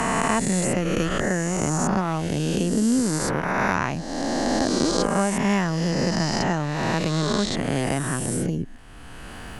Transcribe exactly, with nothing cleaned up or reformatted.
What hell?